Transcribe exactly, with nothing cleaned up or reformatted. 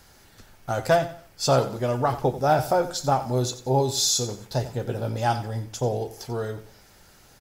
Okay, so we're going to wrap up there, folks. That was us sort of taking a bit of a meandering tour through